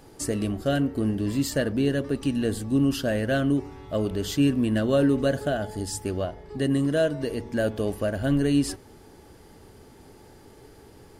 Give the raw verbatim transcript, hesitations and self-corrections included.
سلیم خان کندوزي سربیره پکې لسګونو شاعرانو او د شعر مینوالو برخه اخیستې وه. د ننګرهار د اطلاعات او فرهنګ رئیس